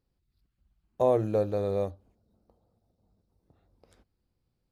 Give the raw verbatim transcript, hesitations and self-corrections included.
Oh là là là là.